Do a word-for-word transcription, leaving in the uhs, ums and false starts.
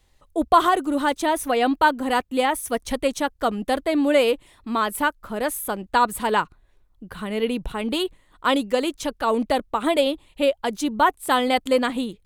उपाहारगृहाच्या स्वयंपाकघरातल्या स्वच्छतेच्या कमतरतेमुळे माझा खरंच संताप झाला. घाणेरडी भांडी आणि गलिच्छ काउंटर पाहणे हे अजिबात चालण्यातले नाही.